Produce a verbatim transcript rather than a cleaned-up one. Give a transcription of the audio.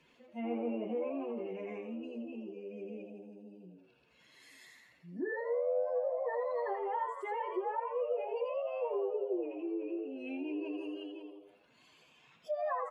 Yesterday,